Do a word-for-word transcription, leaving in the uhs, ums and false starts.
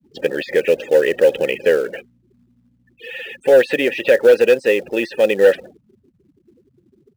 It's been rescheduled for April twenty-third. For City of Shitek residents, a police funding re-